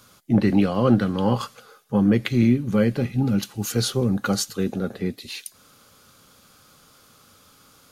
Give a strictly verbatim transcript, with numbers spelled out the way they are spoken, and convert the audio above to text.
In den Jahren danach war Mackey weiterhin als Professor und Gastredner tätig.